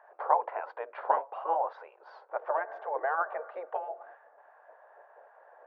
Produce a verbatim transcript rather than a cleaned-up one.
protested Trump policies. The threats to American people